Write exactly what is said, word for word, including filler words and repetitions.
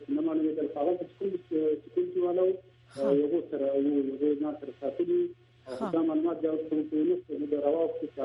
انما د هغه سکول سکول چې والو یو سره یو نه تر تاسو دا معلومات دا څه په نو د راوخت